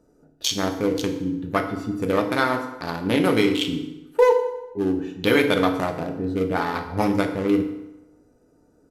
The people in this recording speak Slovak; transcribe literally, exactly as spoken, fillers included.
třináctého třetího dva tisíce devatenáct a nejnovější, fuh, už dvacátá devátá epizoda Honza Kalín.